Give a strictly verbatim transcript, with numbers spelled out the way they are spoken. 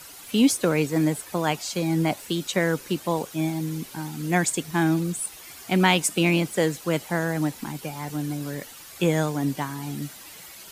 few stories in this collection that feature people in um, nursing homes and my experiences with her and with my dad when they were ill and dying.